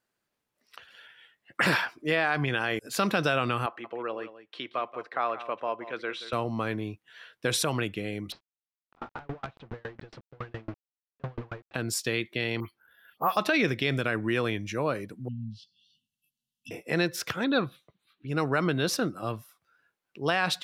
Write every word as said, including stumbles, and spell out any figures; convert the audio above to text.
Yeah, I mean, I sometimes I don't know how people really keep up with college football because there's so many, there's so many games. I watched a very disappointing Illinois Penn State game. I'll tell you the game that I really enjoyed was, and it's kind of, you know, reminiscent of last